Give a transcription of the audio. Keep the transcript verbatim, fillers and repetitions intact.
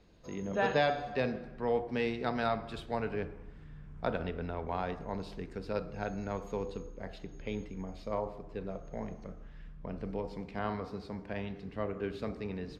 You know, that, but that then brought me, I mean, I just wanted to, I don't even know why, honestly, because I had no thoughts of actually painting myself until that point. But went and bought some canvas and some paint and tried to do something in his